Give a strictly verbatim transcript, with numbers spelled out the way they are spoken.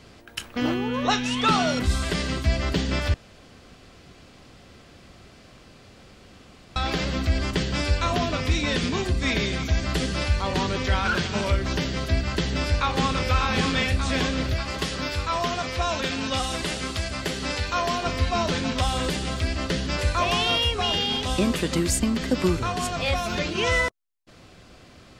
Let's go! I wanna be in movies. I wanna drive a Porsche. I wanna buy a mansion. I wanna fall in love. I wanna fall in love. I wanna fall in love. Introducing Caboodles. It's for you.